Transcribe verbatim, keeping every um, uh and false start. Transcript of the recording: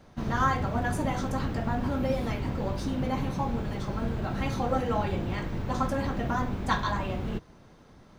ได้แต่ว่านักแสดงเขาจะทำกันบ้านเพิ่มได้ยังไงถ้าเกิดว่าพี่ไม่ได้ให้ข้อมูลอะไรเขามาเลยแบบให้เขาลอยๆอย่างเงี้ยแล้วเขาจะไปทำกันบ้านจากอะไรอ่ะพี่